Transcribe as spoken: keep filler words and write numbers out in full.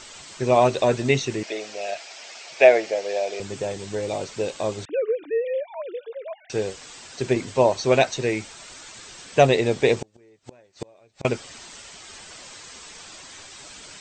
Because I'd, I'd initially been there very, very early in the game and realised that I was to to beat the boss. So I'd actually done it in a bit of a weird way. So I kind of